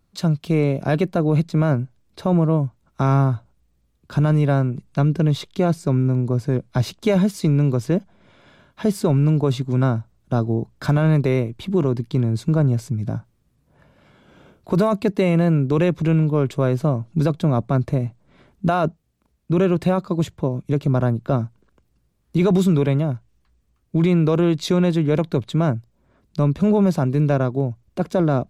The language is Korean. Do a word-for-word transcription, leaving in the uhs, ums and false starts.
않게 알겠다고 했지만 처음으로 아, 가난이란 남들은 쉽게 할 수 없는 것을 아 쉽게 할 수 있는 것을 할 수 없는 것이구나 라고 가난에 대해 피부로 느끼는 순간이었습니다. 고등학교 때에는 노래 부르는 걸 좋아해서 무작정 아빠한테 나 노래로 대학 가고 싶어 이렇게 말하니까 네가 무슨 노래냐? 우린 너를 지원해줄 여력도 없지만 넌 평범해서 안 된다라고 딱 잘라